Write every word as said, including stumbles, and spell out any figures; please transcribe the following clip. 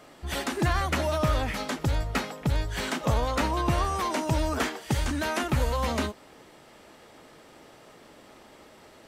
Not war. Oh, not war.